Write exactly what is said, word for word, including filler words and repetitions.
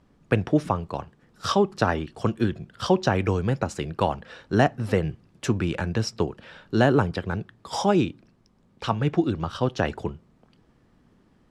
เป็นผู้ฟังก่อนเข้าใจคนอื่นเข้าใจโดยไม่ตัดสินก่อนและ then to be understood และหลังจากนั้นค่อยทำให้ผู้อื่นมาเข้าใจคุณ